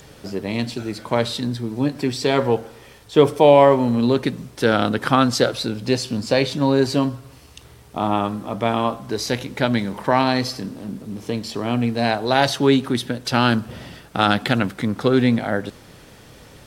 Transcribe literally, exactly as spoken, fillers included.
that answer these questions. We went through several so far when we look at uh, the concepts of dispensationalism, um, about the second coming of Christ and, and, and the things surrounding that. Last week we spent time uh, kind of concluding our